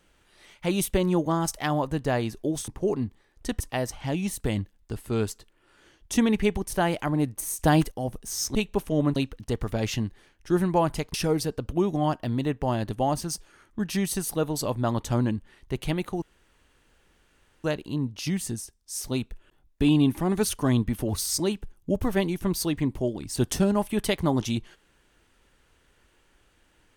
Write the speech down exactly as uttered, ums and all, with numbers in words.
How you spend your last hour of the day is also important, tips as how you spend the first. Too many people today are in a state of peak performance sleep deprivation, driven by tech shows that the blue light emitted by our devices reduces levels of melatonin, the chemical that induces sleep. Being in front of a screen before sleep will prevent you from sleeping poorly, so turn off your technology